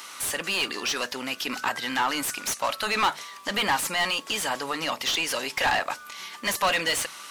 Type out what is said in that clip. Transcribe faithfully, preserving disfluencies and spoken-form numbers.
Srbije ili uživate u nekim adrenalinskim sportovima da bi nasmejani i zadovoljni otišli iz ovih krajeva. Ne sporim da je